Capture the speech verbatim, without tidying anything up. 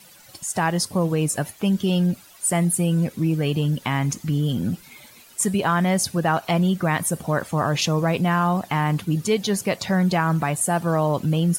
status quo ways of thinking, sensing, relating, and being. To be honest, without any grant support for our show right now, and we did just get turned down by several main